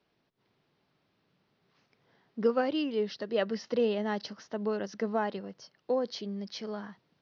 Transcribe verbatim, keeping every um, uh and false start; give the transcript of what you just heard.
говорили чтоб я быстрее начал с тобой разговаривать очень начала